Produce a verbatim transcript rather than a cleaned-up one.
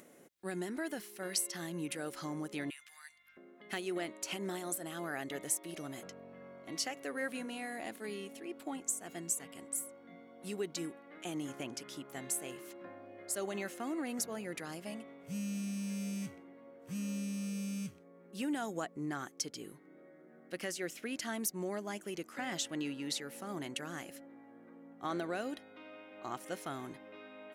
Remember the first time you drove home with your newborn? How you went ten miles an hour under the speed limit and checked the rearview mirror every three point seven seconds. You would do anything to keep them safe. So when your phone rings while you're driving, you know what not to do, because you're three times more likely to crash when you use your phone and drive. On the road, off the phone.